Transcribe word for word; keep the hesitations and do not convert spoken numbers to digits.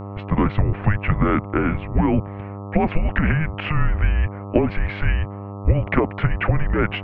today, so we'll feature that as well. Plus, we'll look ahead to the I C C World Cup T twenty match